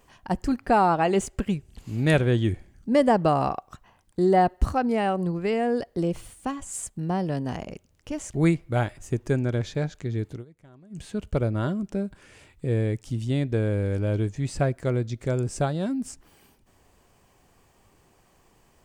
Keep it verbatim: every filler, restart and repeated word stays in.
à tout le corps, à l'esprit. Merveilleux. Mais d'abord, la première nouvelle, les faces malhonnêtes. Qu'est-ce que... Oui, bien, c'est une recherche que j'ai trouvée quand même surprenante euh, qui vient de la revue Psychological Science.